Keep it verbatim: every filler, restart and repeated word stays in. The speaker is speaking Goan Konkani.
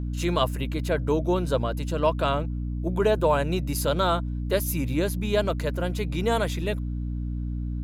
पश्चीम आफ्रिकेच्या डोगोन जमातीच्या लोकांक उगड्या दोळ्यांनी दिसना त्या सिरियस बी ह्या नखेत्रांचें गिन्यान आशिल्लें.